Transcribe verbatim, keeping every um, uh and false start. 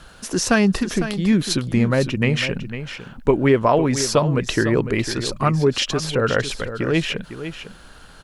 It's the scientific, the scientific use of the, use imagination, of the imagination, but we have always but we have some always material some basis on which to start, our, start speculation. our speculation.